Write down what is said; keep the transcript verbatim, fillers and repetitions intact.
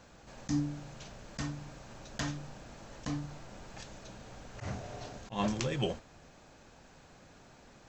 on the label.